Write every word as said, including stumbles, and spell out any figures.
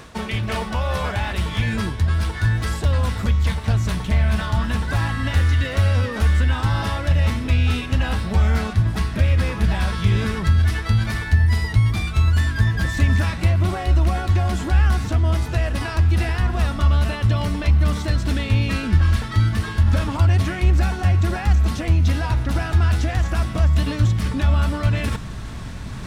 Need no more out of you. So quit your cussing, carrying on and fighting as you do. It's an already mean enough world, baby, without you. It seems like every way the world goes round, someone's there to knock you down. Well, mama, that don't make no sense to me. Them haunted dreams I laid to rest, the chains you locked around my chest, I busted loose, now I'm running.